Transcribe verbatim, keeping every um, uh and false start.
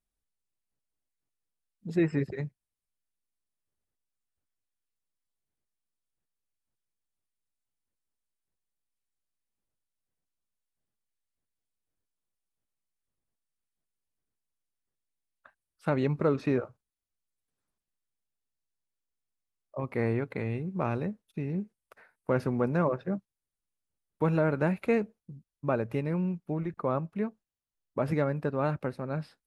Sí, sí, sí. O sea, bien producido. Ok, ok, vale, sí. Puede ser un buen negocio. Pues la verdad es que, vale, tiene un público amplio. Básicamente todas las personas